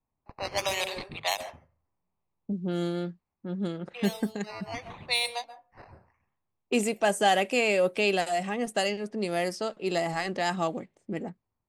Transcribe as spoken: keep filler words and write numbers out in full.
Después ya lo vio respirar. Ujú, ujú. Dios, me da una pena. Y si pasara que, ok, la dejan estar en este universo y la dejan entrar a Hogwarts, ¿verdad?